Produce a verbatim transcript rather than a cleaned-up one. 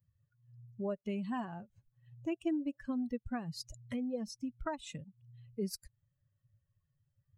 what they have, they can become depressed. And yes, depression is